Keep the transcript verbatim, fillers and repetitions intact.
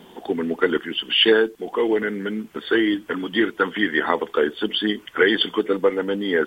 حكومة المكلف يوسف الشاهد، مكونا من السيد المدير التنفيذي حافظ قايد سبسي، رئيس الكتلة البرلمانية